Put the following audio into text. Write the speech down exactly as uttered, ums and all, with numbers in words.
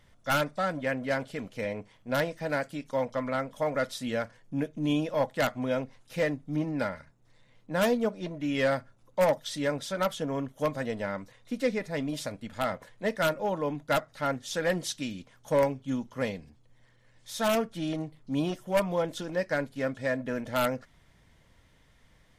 การต้านยันอย่างเข้มแข็งในขณะที่กองกำลังของรัสเซียหนีออกจากเมืองแคนมินนานายกอินเดียออกเสียงสนับสนุนความพยายามที่จะเฮ็ดให้มีสันติภาพในการโอ้ลมกับท่านเซเลนสกีของยูเครนชาวจีนมีความม่วนซื่นในการเตรียมแผนเดินทาง